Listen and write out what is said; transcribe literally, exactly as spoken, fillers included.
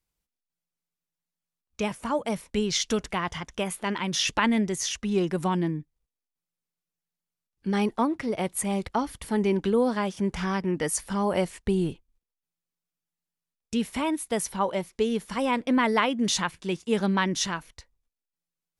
Der VfB Stuttgart hat gestern ein spannendes Spiel gewonnen. Mein Onkel erzählt oft von den glorreichen Tagen des VfB. Die Fans des VfB feiern immer leidenschaftlich ihre Mannschaft.